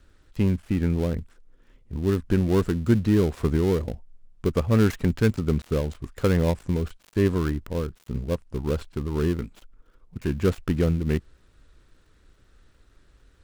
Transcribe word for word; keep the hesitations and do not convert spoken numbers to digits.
fifteen feet in length. It would have been worth a good deal for the oil, but the hunters contented themselves with cutting off the most savory parts and left the rest to the ravens, which had just begun to make